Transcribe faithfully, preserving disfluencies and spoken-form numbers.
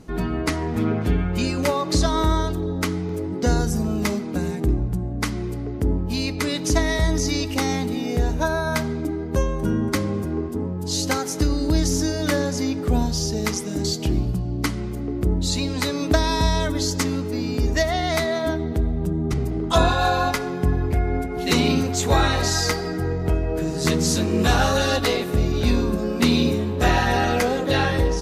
He walks on, doesn't look back. He pretends he can't hear her. Starts to whistle as he crosses the street. Seems embarrassed to be there. Oh, think twice, 'cause it's another day for you.